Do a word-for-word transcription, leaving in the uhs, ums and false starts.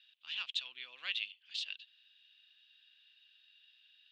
I have told you already, I said.